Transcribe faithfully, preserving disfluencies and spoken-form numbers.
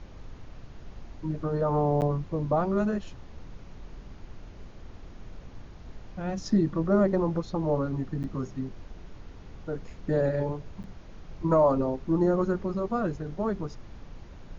Quindi proviamo con Bangladesh. Eh sì, il problema è che non posso muovermi più di così, perché no, no, l'unica cosa che posso fare se vuoi così